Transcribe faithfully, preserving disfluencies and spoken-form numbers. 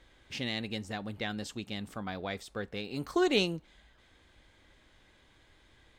shenanigans that went down this weekend for my wife's birthday, including